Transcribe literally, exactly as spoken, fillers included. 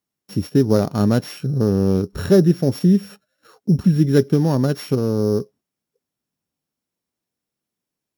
Si c'est, voilà, un match, heu, très défensif ou plus exactement un match, heu